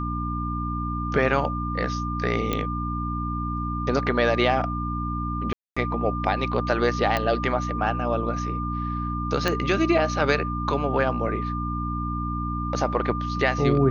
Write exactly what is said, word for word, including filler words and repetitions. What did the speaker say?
Pero este siento que me daría yo que como pánico tal vez ya en la última semana o algo así. Entonces yo diría saber cómo voy a morir. O sea, porque pues ya si Uy.